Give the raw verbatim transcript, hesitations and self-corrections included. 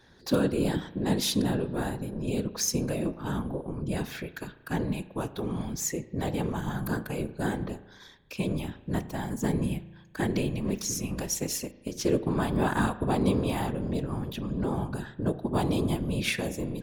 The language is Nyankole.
Victoria National Park niyo erikusingayo obuhango omuri Africa kandi neekwata omu nsi nari amahanga nka Uganda, Kenya na Tanzania kandi einemu ekizinga ekirikumanywa ahakuba n'emyaro mirungi munonga n'okuba n'enyamaishwa z'emitwe.